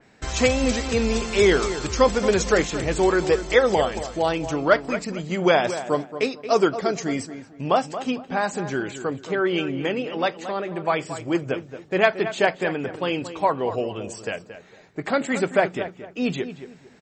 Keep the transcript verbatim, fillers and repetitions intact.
Change in the air. The Trump administration has ordered that airlines flying directly to the U S from eight other countries must keep passengers from carrying many electronic devices with them. They'd have to check them in the plane's cargo hold instead. The countries affected: Egypt,